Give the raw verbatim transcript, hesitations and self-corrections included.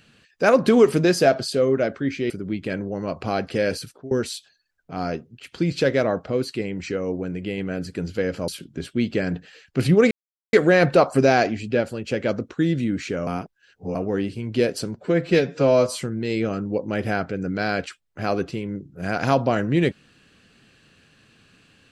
That'll do it for this episode. I appreciate for the Weekend Warm-Up Podcast. Of course, uh, please check out our post-game show when the game ends against V F L this weekend. But if you want to get ramped up for that, you should definitely check out the preview show uh, where you can get some quick hit thoughts from me on what might happen in the match, how the team, how Bayern Munich